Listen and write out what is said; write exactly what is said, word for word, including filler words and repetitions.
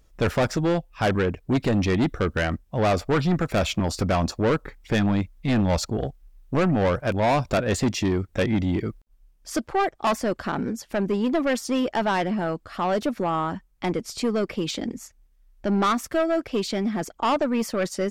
Their flexible, hybrid, weekend J D program allows working professionals to balance work, family, and law school. Learn more at law dot s h u dot e d u. Support also comes from the University of Idaho College of Law and its two locations. The Moscow location has all the resources